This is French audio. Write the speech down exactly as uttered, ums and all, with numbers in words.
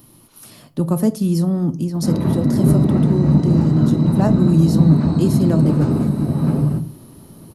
Donc en fait, ils ont, ils ont cette culture très forte autour des énergies renouvelables où ils ont et fait leur développement.